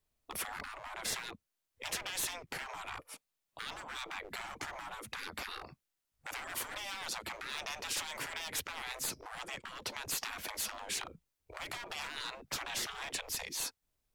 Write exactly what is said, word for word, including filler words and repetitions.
Automotive Shop. Introducing Promotive. On the web at go promotive dot com. With over forty years of combined industry and creative experience, we're the ultimate staffing solution. We go beyond traditional agencies.